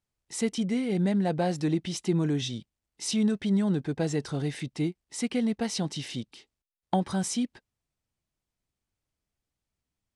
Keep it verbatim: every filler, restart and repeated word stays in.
Cette idée est même la base de l'épistémologie. Si une opinion ne peut pas être réfutée, c'est qu'elle n'est pas scientifique. En principe,